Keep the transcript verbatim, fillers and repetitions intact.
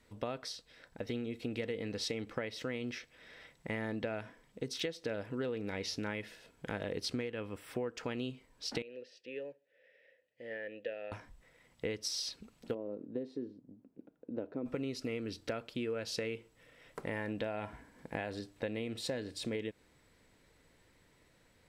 bucks. I think you can get it in the same price range, and uh, it's just a really nice knife. Uh, it's made of a four twenty stainless steel, and uh, it's so this is the company's name is Duck U S A, and uh, as the name says, it's made in